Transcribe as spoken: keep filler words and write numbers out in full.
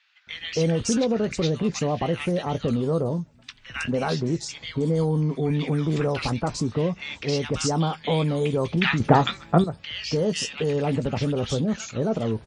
En el siglo dos después de Cristo aparece Artemidoro de Valdis, tiene un, un, un libro fantástico eh, que se llama Oneirocrítica, que es eh, la interpretación de los sueños, ¿eh? La traducción.